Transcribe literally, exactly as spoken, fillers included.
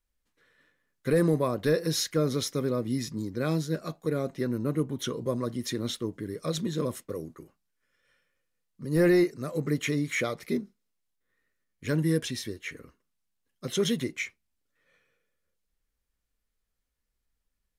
Krémová D S ka zastavila v jízdní dráze akorát jen na dobu, co oba mladíci nastoupili, a zmizela v proudu. Měli na obličejích šátky? Genevieve přisvědčil. A co řidič?